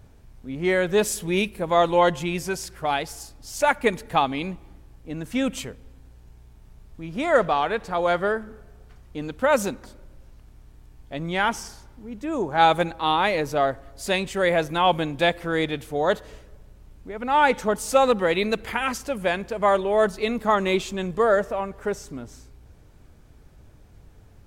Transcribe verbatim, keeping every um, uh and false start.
We hear this week of our Lord Jesus Christ's second coming in the future. We hear about it, however, in the present. And yes, we do have an eye, as our sanctuary has now been decorated for it. We have an eye towards celebrating the past event of our Lord's incarnation and birth on Christmas.